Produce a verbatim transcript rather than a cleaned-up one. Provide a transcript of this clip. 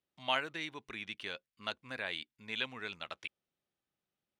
മഴദൈവ പ്രീതിക്ക് നഗ്നരായി നിലമുഴൽ നടത്തി.